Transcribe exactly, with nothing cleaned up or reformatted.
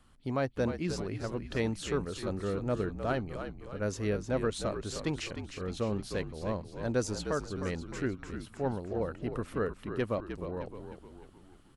He might then easily have obtained service under another daimyo, but as he has never sought distinction for his own sake alone, and as his heart remained true to his former lord, he preferred to give up the world.